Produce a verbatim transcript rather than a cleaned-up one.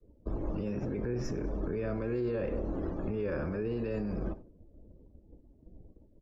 Yes, because we are Malay, right? We are Malay, then